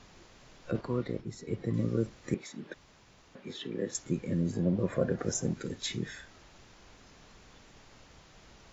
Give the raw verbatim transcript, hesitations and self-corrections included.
A goal that is attainable takes into account is realistic and reasonable for the person to achieve.